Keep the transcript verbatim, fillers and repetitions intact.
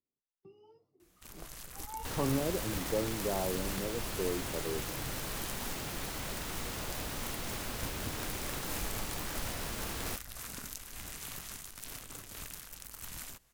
Conrad and Berengaria never saw each other again.